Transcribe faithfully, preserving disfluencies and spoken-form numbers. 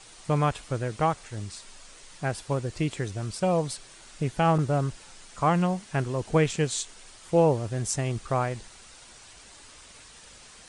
so much for their doctrines. As for the teachers themselves, he found them carnal and loquacious, full of insane pride.